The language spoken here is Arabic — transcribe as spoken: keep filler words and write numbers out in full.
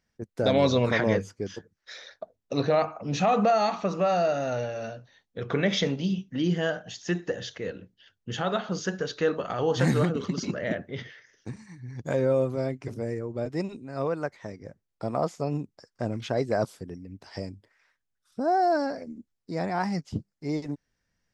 ده التانية معظم الحاجات. وخلاص كده. لكن مش هقعد بقى احفظ بقى. الكونكشن دي ليها ست اشكال. مش هقعد احفظ ست اشكال بقى، هو شكل واحد وخلصنا يعني. ايوه فعلا كفايه. وبعدين اقول لك حاجه، انا اصلا انا مش عايز اقفل الامتحان. ف يعني عادي، ايه